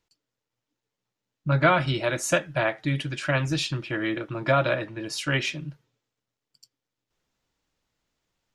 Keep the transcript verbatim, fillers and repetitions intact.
Magahi had a setback due to the transition period of Magadha administration.